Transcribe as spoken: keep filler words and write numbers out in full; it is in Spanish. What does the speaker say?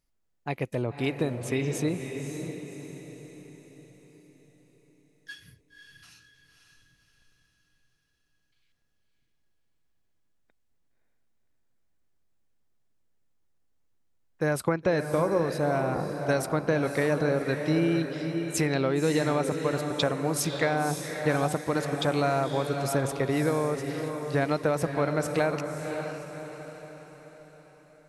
A que te lo quiten, sí, sí, sí. Te das cuenta de todo, o sea, te das cuenta de lo que hay alrededor de ti. Si en el oído ya no vas a poder escuchar música, ya no vas a poder escuchar la voz de tus seres queridos, ya no te vas a poder mezclar